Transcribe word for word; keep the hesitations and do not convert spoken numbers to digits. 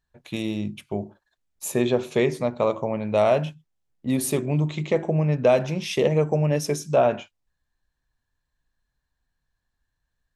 que, tipo, seja feito naquela comunidade, e o segundo, o que que a comunidade enxerga como necessidade.